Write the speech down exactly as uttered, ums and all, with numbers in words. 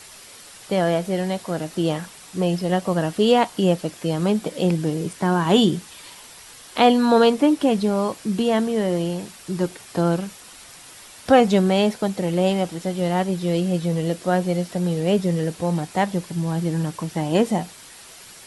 Te voy a hacer una ecografía. Me hizo la ecografía y efectivamente el bebé estaba ahí. El momento en que yo vi a mi bebé, doctor, pues yo me descontrolé y me puse a llorar y yo dije, yo no le puedo hacer esto a mi bebé, yo no lo puedo matar, yo cómo voy a hacer una cosa de esas.